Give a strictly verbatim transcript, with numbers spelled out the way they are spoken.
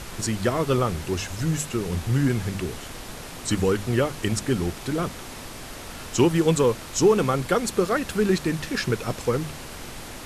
sie jahrelang durch Wüste und Mühen hindurch. Sie wollten ja ins gelobte Land. So wie unser Sohnemann ganz bereitwillig den Tisch mit abräumt,